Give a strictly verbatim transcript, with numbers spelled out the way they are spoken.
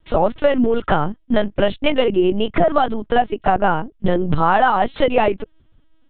Software ಮೂಲಕ ನನ್ನ ಪ್ರಶ್ನೆಗಳಿಗೆ ನಿಖರವಾದ ಉತ್ತರ ಸಿಕ್ಕಾಗ ನಂಗೆ ಬಹಳ ಆಶ್ಚರ್ಯ ಆಯಿತು.